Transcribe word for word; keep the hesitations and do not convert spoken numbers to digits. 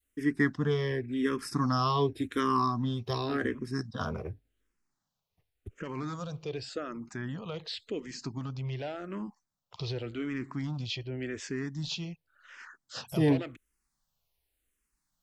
Certifiche pure di astronautica, militare, Mhm. cose del genere. Cavolo, davvero interessante. Io l'Expo ho visto quello di Milano, cos'era il duemilaquindici-duemilasedici, è un po' Sì. una